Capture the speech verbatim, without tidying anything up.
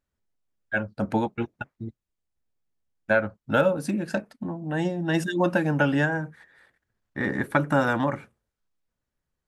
Claro, tampoco preguntan. Claro, no, sí, exacto. No, nadie, nadie se da cuenta que en realidad eh, es falta de amor.